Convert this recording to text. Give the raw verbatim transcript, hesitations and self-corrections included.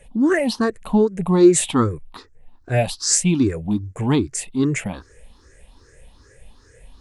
"Why is that called the grey stroke?" asked Celia with great interest.